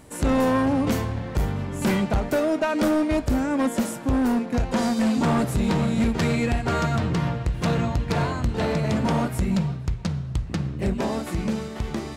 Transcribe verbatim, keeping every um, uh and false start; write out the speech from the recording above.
Sentado numit amo si spuncă am emoții, iubire n-am fără un gram de emoții, emoții.